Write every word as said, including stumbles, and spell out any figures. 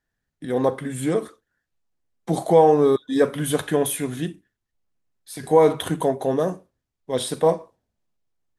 Il y en a plusieurs. Pourquoi on, euh, il y a plusieurs qui ont survécu? C'est quoi le truc en commun? Ouais, je sais pas.